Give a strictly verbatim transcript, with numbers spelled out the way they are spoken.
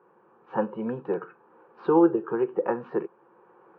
centimeter. So the correct answer